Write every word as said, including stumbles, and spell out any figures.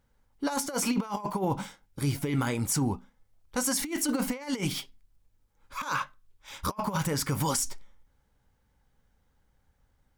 »Lass das lieber, Rocco«, rief Wilma ihm zu. »Das ist viel zu gefährlich.« Ha! Rocco hatte es gewusst.